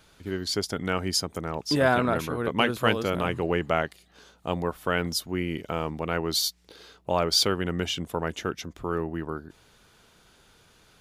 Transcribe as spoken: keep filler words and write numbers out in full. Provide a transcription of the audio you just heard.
Executive assistant. No, he's something else. Yeah, I'm not remember. sure. What but it, Mike Prenta and I go way back. Um, we're friends. We um, when I was while I was serving a mission for my church in Peru, we were